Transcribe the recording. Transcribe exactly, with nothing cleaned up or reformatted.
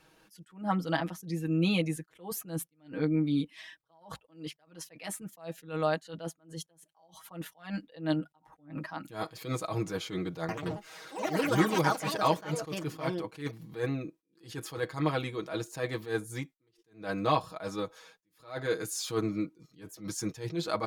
zu tun haben, sondern einfach so diese Nähe, diese Closeness, die man irgendwie braucht. Und ich glaube, das vergessen voll viele Leute, dass man sich das auch von FreundInnen abholen kann. Ja, ich finde das auch einen sehr schönen Gedanken. Lulu hat sich auch ganz kurz gefragt, okay, wenn ich jetzt vor der Kamera liege und alles zeige, wer sieht mich denn dann noch? Also die Frage ist schon jetzt ein bisschen technisch, aber